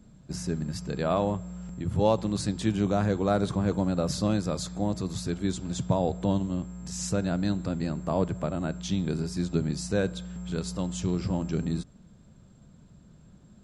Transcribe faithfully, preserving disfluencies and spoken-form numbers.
ser ministerial. E voto no sentido de julgar regulares com recomendações as contas do Serviço Municipal Autônomo de Saneamento Ambiental de Paranatinga, exercício dois mil e sete, gestão do senhor João Dionísio.